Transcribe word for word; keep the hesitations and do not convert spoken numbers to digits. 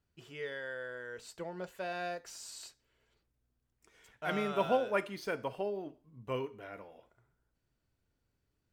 hear storm effects. I mean, uh, the whole, like you said, the whole boat battle